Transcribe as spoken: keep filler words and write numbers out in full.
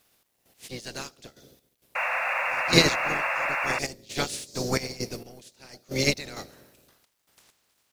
She's a doctor. Her ears grown out of her head just the way the Most High created her.